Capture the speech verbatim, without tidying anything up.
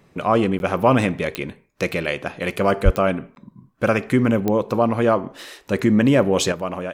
aiemmin vähän vanhempiakin tekeleitä, eli vaikka jotain peräti kymmenen vuotta vanhoja tai kymmeniä vuosia vanhoja